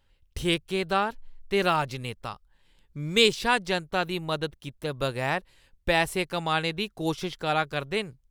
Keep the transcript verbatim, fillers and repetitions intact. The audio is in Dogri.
ठेकेदार ते राजनेता म्हेशा जनता दी मदद कीते बगैर पैसे कमाने दी कोशश करा करदे न।